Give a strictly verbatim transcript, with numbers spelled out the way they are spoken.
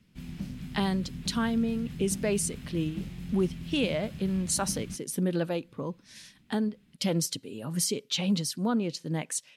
And timing is basically, with here in Sussex, it's the middle of April, and it tends to be. Obviously, it changes from one year to the next.